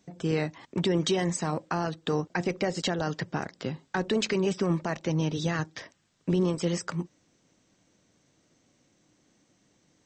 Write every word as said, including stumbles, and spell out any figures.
de un gen sau altul afectează cealaltă parte. Atunci când este un parteneriat, bineînțeles că